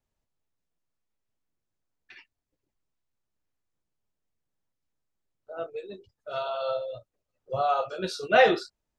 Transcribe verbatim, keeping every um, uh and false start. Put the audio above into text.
हाँ, मैंने आ, वाह, मैंने सुना है उसको।